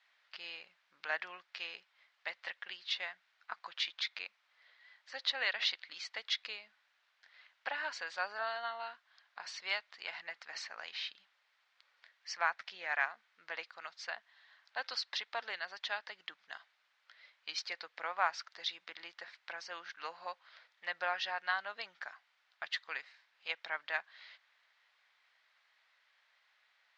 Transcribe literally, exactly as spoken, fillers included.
Ky, bledulky, petrklíče a kočičky. Začaly rašit lístečky, Praha se zazelenala a svět je hned veselejší. Svátky jara, Velikonoce, letos připadly na začátek dubna. Jistě to pro vás, kteří bydlíte v Praze už dlouho, nebyla žádná novinka, ačkoliv je pravda,